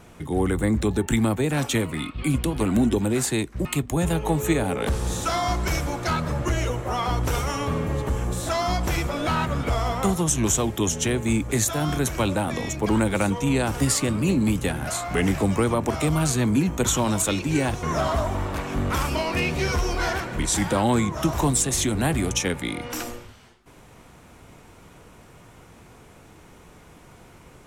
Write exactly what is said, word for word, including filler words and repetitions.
Llegó el evento de primavera Chevy y todo el mundo merece un que pueda confiar. Todos los autos Chevy están respaldados por una garantía de cien mil millas. Ven y comprueba por qué más de mil personas al día. Visita hoy tu concesionario Chevy.